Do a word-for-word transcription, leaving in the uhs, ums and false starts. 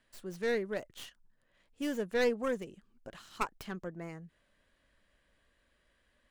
was very rich. He was a very worthy but hot-tempered man.